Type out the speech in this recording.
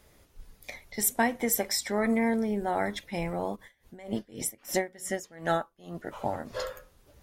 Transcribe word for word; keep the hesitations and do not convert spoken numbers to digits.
Despite this extraordinarily large payroll, many basic services were not being performed.